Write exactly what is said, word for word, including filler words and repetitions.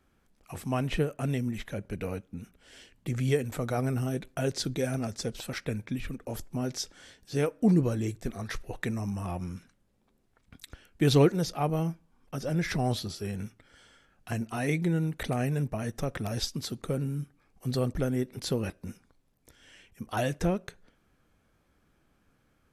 auf manche Annehmlichkeit bedeuten, die wir in Vergangenheit allzu gern als selbstverständlich und oftmals sehr unüberlegt in Anspruch genommen haben. Wir sollten es aber als eine Chance sehen, einen eigenen kleinen Beitrag leisten zu können, unseren Planeten zu retten. Im Alltag